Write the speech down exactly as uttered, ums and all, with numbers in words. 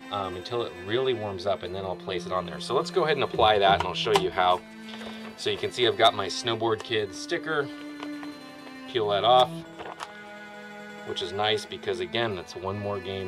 um, until it really warms up, and then I'll place it on there. So let's go ahead and apply that, and I'll show you how. So you can see I've got my Snowboard Kids sticker. Peel that off, which is nice because again, that's one more game